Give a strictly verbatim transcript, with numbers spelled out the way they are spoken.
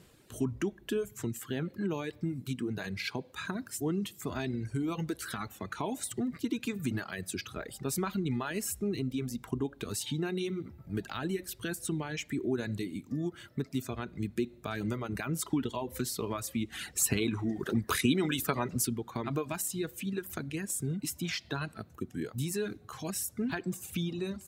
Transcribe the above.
Produkte von fremden Leuten, die du in deinen Shop packst und für einen höheren Betrag verkaufst, um dir die Gewinne einzustreichen. Das machen die meisten, indem sie Produkte aus China nehmen, mit AliExpress zum Beispiel oder in der E U mit Lieferanten wie BigBuy. Und wenn man ganz cool drauf ist, sowas wie Salehu oder um Premium-Lieferanten zu bekommen. Aber was hier viele vergessen, ist die Start-up-Gebühr. Diese Kosten halten viele